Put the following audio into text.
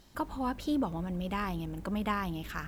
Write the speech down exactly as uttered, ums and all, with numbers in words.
ก็เพราะว่าพี่บอกว่ามันไม่ได้ไงมันก็ไม่ได้ไงคะ